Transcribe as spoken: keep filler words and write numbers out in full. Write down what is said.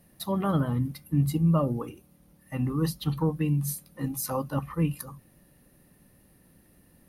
Somaliland in Zimbabwe and Western Province in South Africa.